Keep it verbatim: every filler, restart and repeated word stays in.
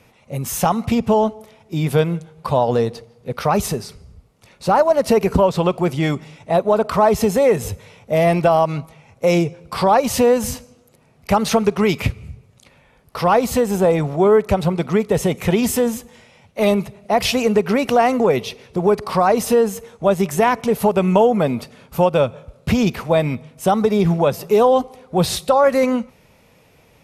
And some people even call it a crisis. So I want to take a closer look with you at what a crisis is. And um, a crisis comes from the Greek. Crisis is a word, comes from the Greek. They say krisis. And actually in the Greek language, the word crisis was exactly for the moment, for the peak, when somebody who was ill was starting